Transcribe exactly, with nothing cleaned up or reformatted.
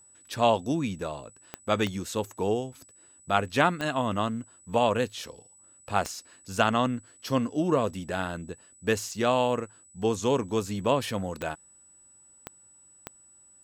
چاقویی داد و به یوسف گفت بر جمع آنان وارد شو. پس زنان چون او را دیدند بسیار بزرگ و زیبا شمردند.